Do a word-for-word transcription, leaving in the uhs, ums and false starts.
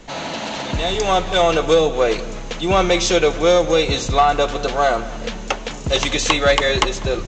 And now you want to put on the wheel weight. You want to make sure the wheel weight is lined up with the rim. As you can see right here, it's the